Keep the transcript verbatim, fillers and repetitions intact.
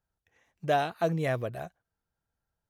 दा आंनि आबादा